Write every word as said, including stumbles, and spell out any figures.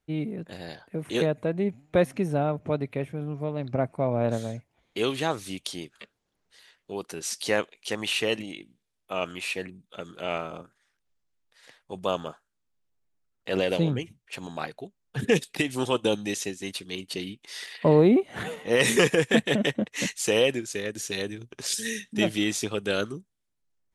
E eu, É, eu eu, fiquei até de pesquisar o podcast, mas não vou lembrar qual era, velho. eu já vi que outras, que a, que a Michelle, a Michelle a, a Obama, ela era Sim. homem, chama Michael. Teve um rodando desse recentemente aí. Oi? É. Sério, sério, sério. Não. Teve esse rodando.